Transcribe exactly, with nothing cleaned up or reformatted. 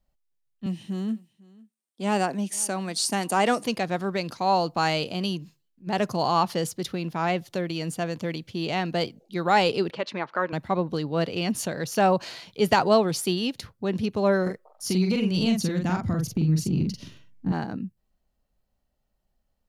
Mhm. Yeah, that makes so much sense. I don't think I've ever been called by any medical office between five thirty and seven thirty p m, but you're right, it would catch me off guard and I probably would answer. So, is that well received when people are So you're getting the answer, that part's being received. Um